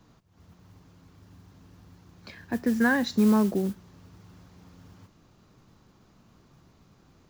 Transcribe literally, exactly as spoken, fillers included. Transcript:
А ты знаешь, не могу.